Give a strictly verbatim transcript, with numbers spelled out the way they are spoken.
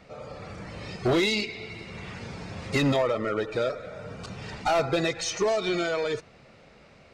We in North America have been extraordinarily